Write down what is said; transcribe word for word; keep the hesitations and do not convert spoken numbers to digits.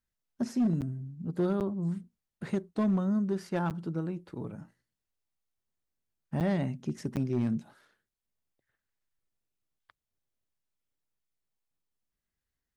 Assim, eu tô retomando esse hábito da leitura. É, o que que você tem lido?